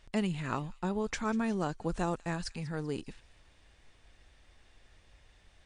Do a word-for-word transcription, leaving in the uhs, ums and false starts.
Anyhow, I will try my luck without asking her leave.